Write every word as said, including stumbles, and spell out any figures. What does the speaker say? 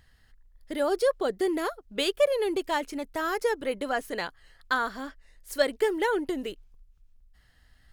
రోజూ పొద్దున్న బేకరీ నుండి కాల్చిన తాజా బ్రెడ్డు వాసన ఆహా! స్వర్గంలా ఉంటుంది.